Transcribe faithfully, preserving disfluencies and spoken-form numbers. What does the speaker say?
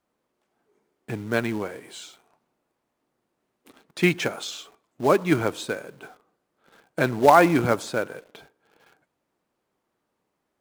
in many ways. Teach us what you have said and why you have said it,